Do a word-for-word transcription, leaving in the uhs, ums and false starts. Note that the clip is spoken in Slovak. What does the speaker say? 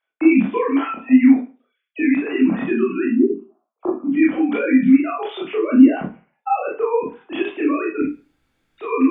Informáciu, keby sa nemusíte dozvedieť. Tie vulgarizmy a osočovania, ale to, že ste mali ten...